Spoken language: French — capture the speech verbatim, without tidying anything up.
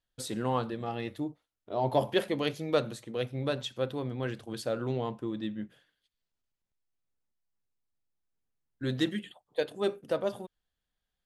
c'est lent à démarrer et tout. Euh, encore pire que Breaking Bad, parce que Breaking Bad, je sais pas toi, mais moi j'ai trouvé ça long un peu au début. Le début, tu trou- t'as trouvé, t'as pas trouvé?